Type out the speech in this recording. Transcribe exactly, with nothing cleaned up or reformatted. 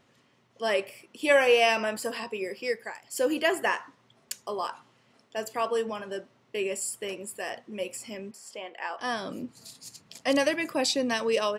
like, here I am, I'm so happy you're here cry. So he does that a lot. That's probably one of the biggest things that makes him stand out. Um, another big question that we always